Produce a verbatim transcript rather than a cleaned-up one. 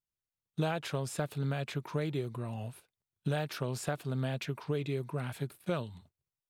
lateral cephalometric radiograph, lateral cephalometric radiographic film,